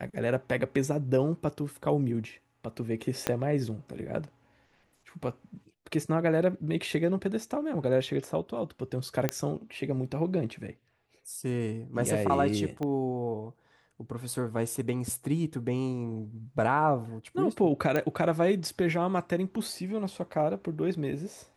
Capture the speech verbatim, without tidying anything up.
A galera pega pesadão pra tu ficar humilde. Pra tu ver que você é mais um, tá ligado? Tipo, pra... Porque senão a galera meio que chega num pedestal mesmo. A galera chega de salto alto. Pô, tem uns caras que são... chega muito arrogante, velho. Sei. Mas e você aí... fala, tipo... O professor vai ser bem estrito, bem bravo, tipo Não, isso? pô, o cara, o cara vai despejar uma matéria impossível na sua cara por dois meses.